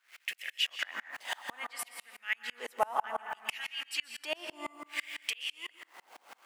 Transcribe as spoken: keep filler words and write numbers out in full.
with their children. I want to just remind you as well, I'm going to be coming to Dayton. Dayton,